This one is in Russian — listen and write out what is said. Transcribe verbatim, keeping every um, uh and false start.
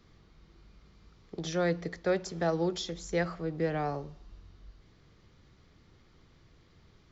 джой ты кто тебя лучше всех выбирал